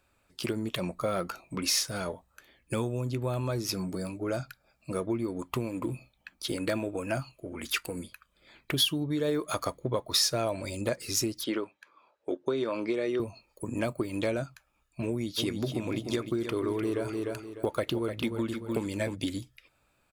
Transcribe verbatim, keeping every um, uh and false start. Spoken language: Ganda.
kilomita mukaaga buli ssaawa n'obungi bw'amazzi mu bwengula nga buli obutundu kyenda mu buna ku buli kikumi. Tusuubirayo akakuba ku ssaawa mwenda ez'ekiro okweyongerayo ku nnaku endala mu wiiki. Ebbugumu lijja kwetooloolera wakati wa diguli kkumi na bbiri